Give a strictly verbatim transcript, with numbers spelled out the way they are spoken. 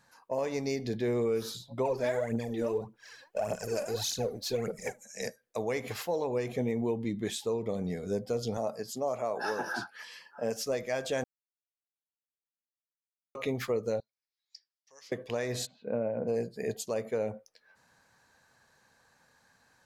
all you need to do is go there, and then you'll uh, so, so awake, full awakening will be bestowed on you. That doesn't how it's not how it works. It's like Ajahn looking for the perfect place. Uh, it, it's like a